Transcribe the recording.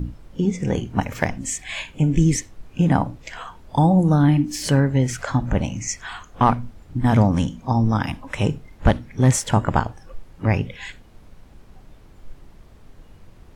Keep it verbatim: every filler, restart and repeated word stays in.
easily, my friends. And these, you know, online service companies are not only online, okay? But let's talk about them, right?